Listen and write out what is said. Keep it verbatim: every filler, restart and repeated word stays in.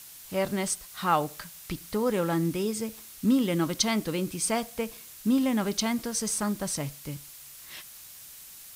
Ernest Hauck, pittore olandese, millenovecentoventisette millenovecentosessantasette.